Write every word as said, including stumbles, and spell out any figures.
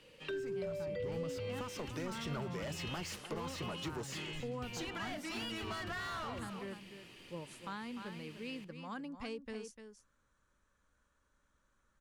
Sintomas, faça o teste na U B S mais próxima de você. De Brasília e Manaus. Will find when they read the morning papers